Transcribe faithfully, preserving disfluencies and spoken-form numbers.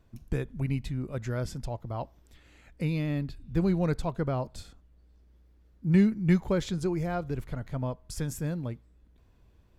that we need to address and talk about. And then we want to talk about new new questions that we have that have kind of come up since then, like